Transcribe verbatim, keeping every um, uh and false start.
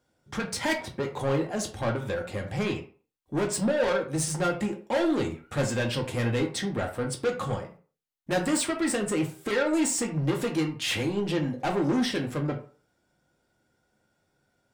protect Bitcoin as part of their campaign. What's more, this is not the only presidential candidate to reference Bitcoin. Now, this represents a fairly significant change and evolution from the